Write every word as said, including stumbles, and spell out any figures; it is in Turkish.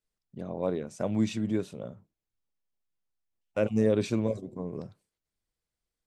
Ya var ya sen bu işi biliyorsun ha. Seninle yarışılmaz bu konuda.